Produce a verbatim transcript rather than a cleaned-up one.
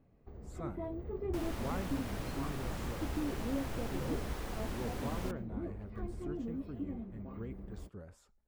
Son, why did you find us so? Your father and I have been searching for you in great distress.